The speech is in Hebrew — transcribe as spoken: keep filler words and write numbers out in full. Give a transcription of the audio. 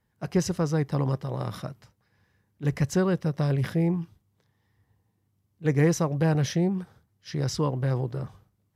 הכסף הזה הייתה לו מטרה אחת. לקצר את התהליכים, לגייס הרבה אנשים שיעשו הרבה עבודה.